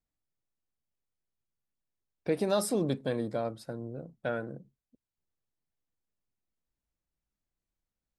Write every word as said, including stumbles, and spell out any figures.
Peki nasıl bitmeliydi abi sence? Yani